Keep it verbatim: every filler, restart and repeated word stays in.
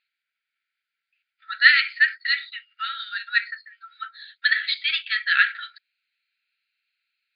وده إحساس رخم، آه، اللي هو إحساس إن هو ما أنا هاشتري كذا، عارفة